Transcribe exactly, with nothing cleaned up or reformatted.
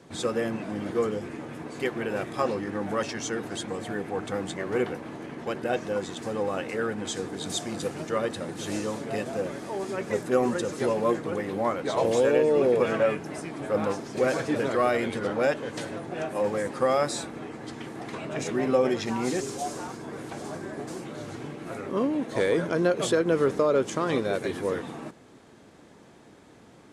So then when you go to get rid of that puddle, you're going to brush your surface about three or four times to get rid of it. What that does is put a lot of air in the surface and speeds up the dry time, so you don't get the, the film to flow out the way you want it. So instead of you put it out from the wet, the dry into the wet, all the way across. Just reload as you need it. Okay, I ne see, I've never thought of trying that before.